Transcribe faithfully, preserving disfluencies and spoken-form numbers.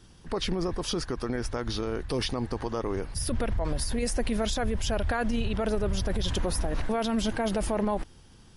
Płacimy za to wszystko, to nie jest tak, że ktoś nam to podaruje. Super pomysł. Jest taki w Warszawie przy Arkadii i bardzo dobrze, że takie rzeczy powstają. Uważam, że każda forma